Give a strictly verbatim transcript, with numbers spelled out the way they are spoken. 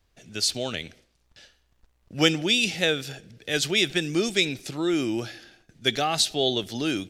this morning. When we have, as we have been moving through the Gospel of Luke,